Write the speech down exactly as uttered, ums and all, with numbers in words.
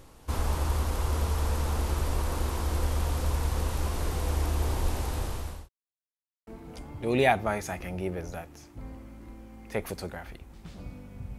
The only advice I can give is that take photography.